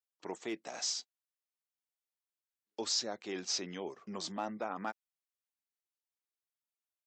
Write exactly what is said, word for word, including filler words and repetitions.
profetas. O sea que el Señor nos manda a amar.